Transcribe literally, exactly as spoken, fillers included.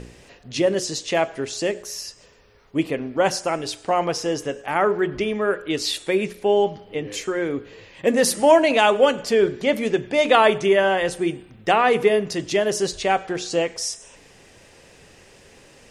Genesis chapter six. We can rest on His promises that our Redeemer is faithful and true. And this morning I want to give you the big idea as we dive into Genesis chapter six.